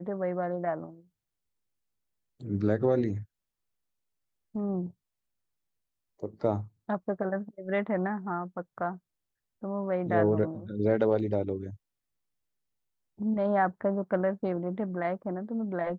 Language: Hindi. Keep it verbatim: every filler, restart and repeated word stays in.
तो वही वाली डालूंगी। ब्लैक वाली? हम्म। पक्का? आपका कलर फेवरेट है ना? हाँ पक्का। तो मैं वही या वो डालूंगी। रेड वाली डालोगे? नहीं, आपका जो कलर फेवरेट है ब्लैक है ना, तो मैं ब्लैक